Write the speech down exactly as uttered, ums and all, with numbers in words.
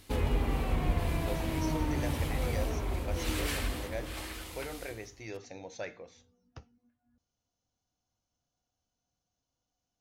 Los pisos de las galerías y pasillos en general fueron revestidos en mosaicos.